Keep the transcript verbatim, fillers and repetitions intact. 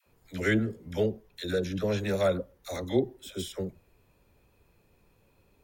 Brune, Bon et l'adjudant général Argot se sont